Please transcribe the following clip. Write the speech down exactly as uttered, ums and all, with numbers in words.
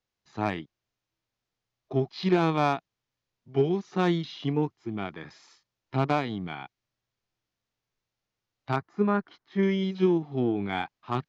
さい。こちらは防災下妻です。ただいま竜巻注意情報が発